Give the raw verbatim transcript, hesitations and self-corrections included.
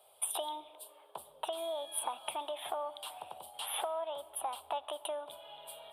sixteen, three eights are twenty-four, four eights are thirty-two,